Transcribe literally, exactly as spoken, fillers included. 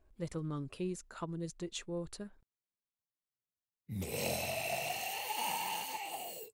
Little monkeys, common as ditch water.